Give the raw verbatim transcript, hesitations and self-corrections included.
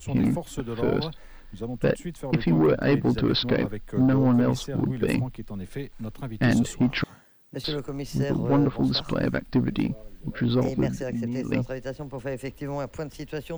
sont des forces de l'ordre. Nous allons tout de suite faire le point avec le commissaire Louis Lefranc, qui est en effet notre invité ce soir. Monsieur le commissaire, wonderful display of activity, which resulted et merci d'accepter cette invitation pour faire effectivement un point de situation.